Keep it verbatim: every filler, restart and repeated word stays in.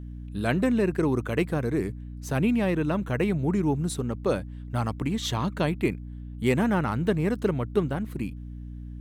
லண்டன்ல இருக்கிற ஒரு கடைக்காரரு சனி ஞாயிறெல்லாம் கடைய மூடிருவோம்னு சொன்னப்ப நான் அப்படியே ஷாக் ஆயிட்டேன், ஏன்னா நான் அந்த நேரத்துல மட்டும் தான் ஃப்ரீ.